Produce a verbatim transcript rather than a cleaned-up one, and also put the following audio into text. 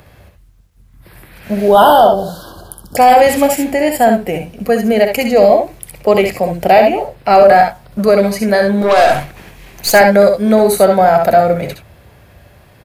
Wow, cada vez más interesante. Pues mira que yo, por el contrario, ahora duermo sin almohada. O sea, no, no uso almohada para dormir.